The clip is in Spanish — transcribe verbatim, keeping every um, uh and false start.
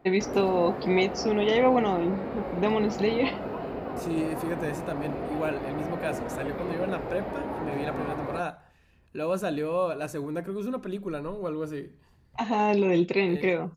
He visto Kimetsu no Yaiba, bueno, Demon Slayer. Sí, fíjate, ese también, igual, el mismo caso. Salió cuando iba en la prepa y me vi la primera temporada. Luego salió la segunda, creo que es una película, ¿no? O algo así. Ajá, lo del tren, Eh, creo.